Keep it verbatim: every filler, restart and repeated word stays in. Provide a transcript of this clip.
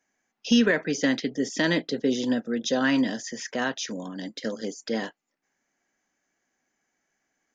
He represented the Senate division of Regina, Saskatchewan until his death.